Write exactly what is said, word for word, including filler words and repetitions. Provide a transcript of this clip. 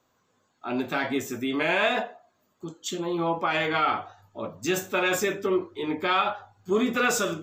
अन्यथा की स्थिति में कुछ नहीं हो पाएगा। और जिस तरह से तुम इनका पूरी तरह